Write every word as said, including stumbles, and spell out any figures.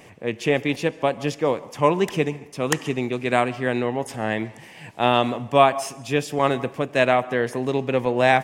uh, championship, but just go. Totally kidding, totally kidding. You'll get out of here on normal time. Um, but just wanted to put that out there as a little bit of a laugh